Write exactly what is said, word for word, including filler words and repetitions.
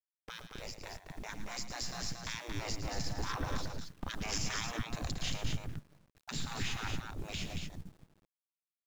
Businesses and businesses and business models are designed to achieve a social mission.